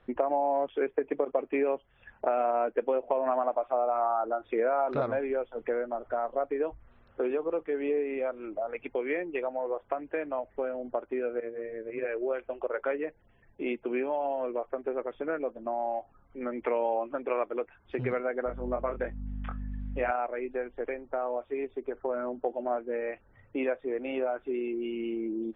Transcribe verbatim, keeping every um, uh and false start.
Contamos este tipo de partidos, uh, te puede jugar una mala pasada la, la ansiedad, claro. los nervios, el que ve marcar rápido. Pero yo creo que vi al, al equipo bien, llegamos bastante, no fue un partido de, de, de ida y vuelta, un correcalle, y tuvimos bastantes ocasiones en lo que no, no entró no entró la pelota. Sí que es verdad que la segunda parte, ya a raíz del setenta o así, sí que fue un poco más de idas y venidas y, y